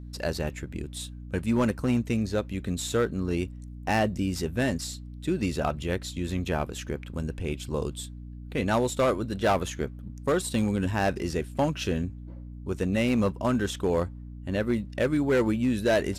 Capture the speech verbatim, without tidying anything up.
as attributes. But if you want to clean things up, you can certainly add these events to these objects using JavaScript when the page loads. Okay, now we'll start with the JavaScript. First thing we're going to have is a function with a name of underscore, and every everywhere we use that, it's